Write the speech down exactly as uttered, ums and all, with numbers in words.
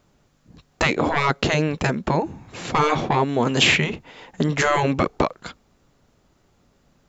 Teck Hai Keng Temple Fa Hua Monastery and Jurong Bird Park